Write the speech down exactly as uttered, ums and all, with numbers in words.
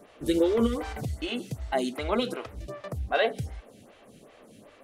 Tengo uno y ahí tengo el otro, ¿vale?